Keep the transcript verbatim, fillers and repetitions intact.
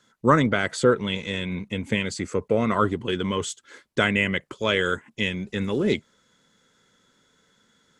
running back, certainly in, in fantasy football, and arguably the most dynamic player in, in the league.